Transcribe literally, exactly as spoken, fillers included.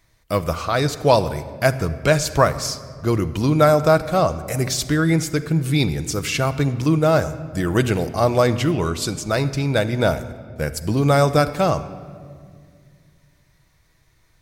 of the highest quality at the best price. Go to Blue Nile dot com and experience the convenience of shopping Blue Nile, the original online jeweler since nineteen ninety-nine. That's Blue Nile dot com.